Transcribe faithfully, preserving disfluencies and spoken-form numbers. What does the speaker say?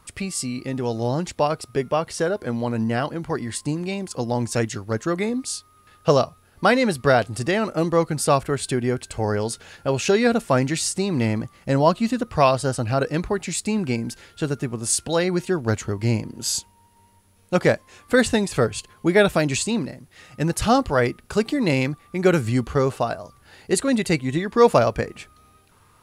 P C into a Launchbox big box setup and want to now import your Steam games alongside your retro games? Hello, my name is Brad, and today on Unbroken Software Studio Tutorials, I will show you how to find your Steam name and walk you through the process on how to import your Steam games so that they will display with your retro games. Okay, first things first, we gotta find your Steam name. In the top right, click your name and go to View Profile. It's going to take you to your profile page.